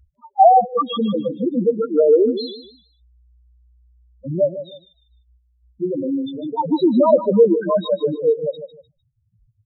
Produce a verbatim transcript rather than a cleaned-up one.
all persons in many different ways, and yet, this is not a familiar concept in the Old Testament.